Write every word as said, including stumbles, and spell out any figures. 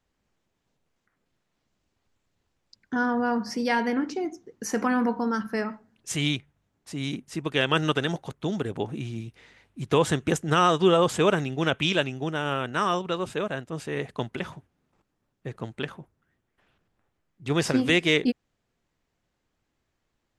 Ah, wow, sí, ya de noche se pone un poco más feo. Sí, sí, sí, porque además no tenemos costumbre, pues, y, y todo se empieza, nada dura doce horas, ninguna pila, ninguna, nada dura doce horas, entonces es complejo, es complejo. Yo me salvé Sí, que, y